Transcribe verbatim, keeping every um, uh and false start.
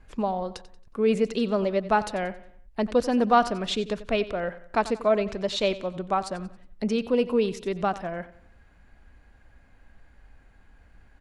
Mold. Grease it evenly with butter, and put on the bottom a sheet of paper, cut according to the shape of the bottom, and equally greased with butter.